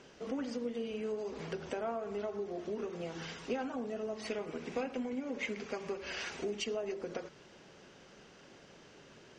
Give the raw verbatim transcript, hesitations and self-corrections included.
Пользовали ее доктора мирового уровня, и она умерла все равно. И поэтому у нее, в общем-то, как бы у человека так